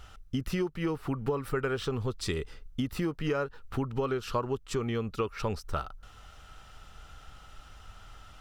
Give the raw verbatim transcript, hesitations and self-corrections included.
ইথিওপীয় football federation হচ্ছে ইথিওপিয়ার ফুটবলের সর্বোচ্চ নিয়ন্ত্রক সংস্থা।